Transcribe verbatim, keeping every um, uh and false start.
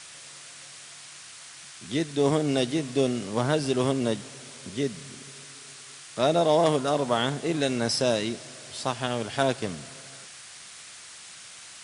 جدهن جد وهزلهن جد. قال رواه الأربعة إلا النسائي، صححه الحاكم.